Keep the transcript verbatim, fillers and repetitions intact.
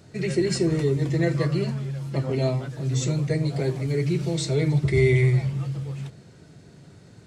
Estoy feliz de, de tenerte aquí, bajo la condición técnica del primer equipo. Sabemos que